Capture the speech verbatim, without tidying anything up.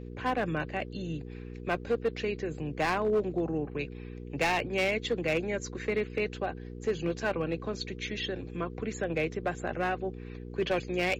pharamhaka iyi maperpetrators ngaaongororwe nyaya yacho ngainyatsokuferefetwa sezvinotaurwa neconstitution. Mapurisa ngaite basa ravo kuitira kuti nyaya